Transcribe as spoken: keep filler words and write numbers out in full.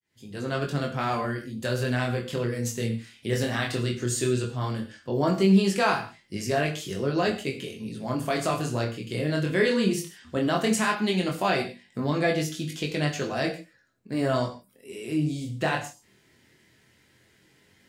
He doesn't have a ton of power. He doesn't have a killer instinct. He doesn't actively pursue his opponent. But one thing he's got, he's got a killer leg kick game. He's won fights off his leg kick game. And at the very least, when nothing's happening in a fight and one guy just keeps kicking at your leg, you know, that's